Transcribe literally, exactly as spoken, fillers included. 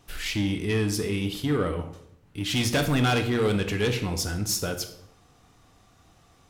she is a hero. She's definitely not a hero in the traditional sense. That's